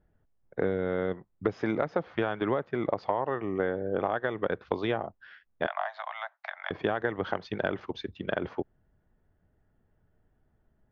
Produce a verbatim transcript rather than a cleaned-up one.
آه، بس للأسف يعني دلوقتي الأسعار ال- العجل بقت فظيعة. يعني عايز أقول لك إن في عجل بخمسين ألف وبستين ألف.